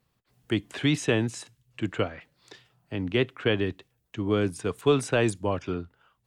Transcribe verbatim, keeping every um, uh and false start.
Pick three cents to try and get credit towards a full-size bottle